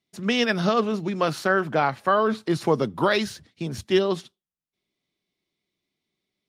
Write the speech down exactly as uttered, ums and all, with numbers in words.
men and husbands, we must serve God first. It's for the grace he instills